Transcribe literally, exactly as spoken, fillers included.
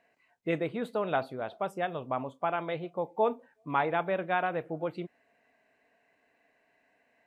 Desde Houston, la ciudad espacial, nos vamos para México con Mayra Vergara de Fútbol Sin